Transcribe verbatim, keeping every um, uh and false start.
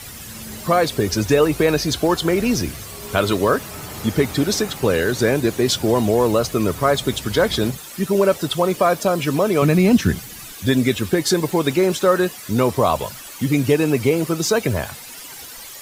Prize Picks is daily fantasy sports made easy. How does it work? You pick two to six players, and if they score more or less than their Prize Picks projection, you can win up to twenty-five times your money on any entry. Didn't get your picks in before the game started? No problem. You can get in the game for the second half.